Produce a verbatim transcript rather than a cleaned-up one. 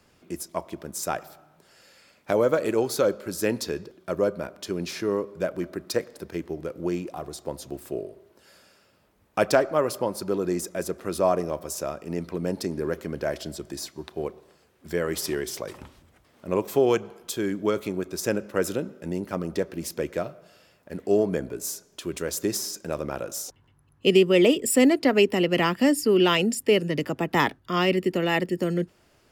its occupants safe. However, it also presented a roadmap to ensure that we protect the people that we are responsible for. I take my responsibilities as a presiding officer in implementing the recommendations of this report very seriously, and I look forward to working with the Senate President and the incoming Deputy Speaker and all members to address this and other matters. இதேவேளை senate அவைத் தலைவராக சூ lines தேர்ந்தெடுக்கப்பட்டார். ஆயிரத்தி தொள்ளாயிரத்தி தொன்னூற்றி